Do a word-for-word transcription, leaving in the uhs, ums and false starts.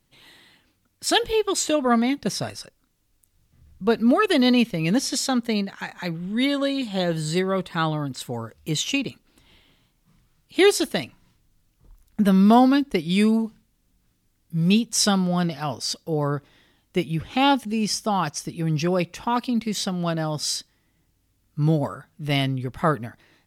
Some people still romanticize it. But more than anything, and this is something I, I really have zero tolerance for, is cheating. Here's the thing. The moment that you meet someone else, or that you have these thoughts that you enjoy talking to someone else more than your partner,